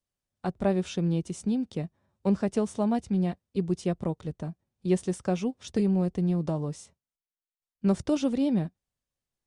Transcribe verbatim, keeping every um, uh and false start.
Отправивший мне эти снимки, он хотел сломать меня, и будь я проклята, если скажу, что ему это не удалось. Но в то же время